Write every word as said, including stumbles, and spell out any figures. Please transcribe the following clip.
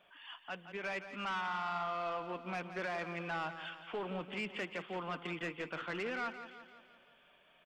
отбирать на... Вот мы отбираем и на форму тридцать, а форма тридцать это холера.